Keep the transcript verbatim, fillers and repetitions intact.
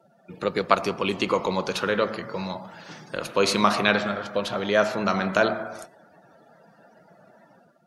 el propio partido político como tesorero, que como os podéis imaginar es una responsabilidad fundamental.